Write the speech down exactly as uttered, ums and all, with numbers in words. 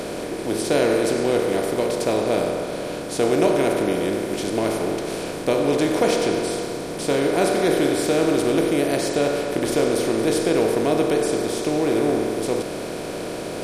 with Sarah isn't working. I forgot to tell her. So we're not going to have communion, which is my fault, but we'll do questions. So as we go through the sermon, as we're looking at Esther, it could be sermons from this bit or from other bits of the story. They're all